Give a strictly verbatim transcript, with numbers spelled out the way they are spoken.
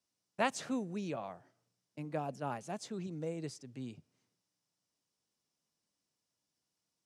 That's who we are in God's eyes. That's who he made us to be.